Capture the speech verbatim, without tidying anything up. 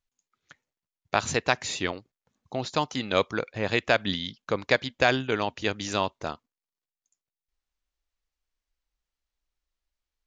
Par cette action, Constantinople est rétablie comme capitale de l'Empire byzantin.